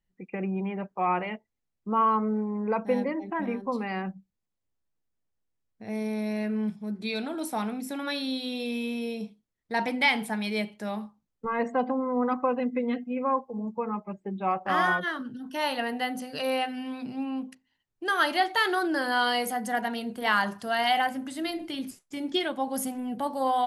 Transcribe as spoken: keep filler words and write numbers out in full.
carini da fare. Ma mm, la Eh, beh, pendenza lì immagino. com'è? Ehm, oddio, non lo so, non mi sono mai... La pendenza mi hai detto? Ma è stata un- una cosa impegnativa o comunque una Ah, passeggiata? ok, la pendenza. ehm, mm, no, in realtà non eh, esageratamente alto, eh, era semplicemente il sentiero poco, sen- poco